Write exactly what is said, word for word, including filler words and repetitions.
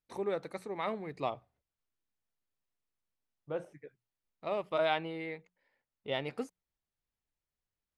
يدخلوا يتكاثروا معاهم ويطلعوا. بس كده. اه فيعني، يعني قصة.